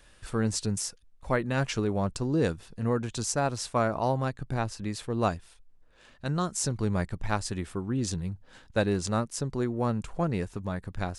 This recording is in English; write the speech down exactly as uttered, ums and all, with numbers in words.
for instance, quite naturally want to live in order to satisfy all my capacities for life, and not simply my capacity for reasoning, that is, not simply one-twentieth of my capacity